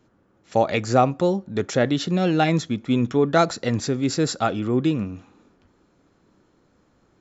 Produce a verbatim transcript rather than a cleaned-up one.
For example, the traditional lines between products and services are eroding.